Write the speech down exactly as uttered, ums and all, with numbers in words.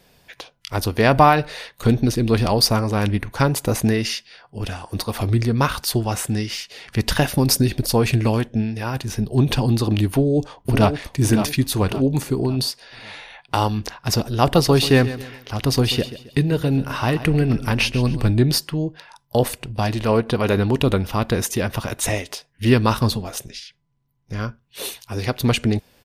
Also verbal könnten es eben solche Aussagen sein wie du kannst das nicht oder unsere Familie macht sowas nicht, wir treffen uns nicht mit solchen Leuten, ja, die sind unter unserem Niveau oder die sind viel zu weit oben für uns. Ähm, also lauter solche, lauter solche inneren Haltungen und Einstellungen übernimmst du oft, weil die Leute, weil deine Mutter, dein Vater es dir einfach erzählt. Wir machen sowas nicht. Ja, also ich habe zum Beispiel den